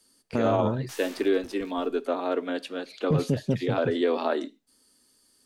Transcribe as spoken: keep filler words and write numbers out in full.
क्या हाँ भाई, सेंचुरी वेंचुरी मार देता हर मैच में, डबल सेंचुरी आ रही है भाई।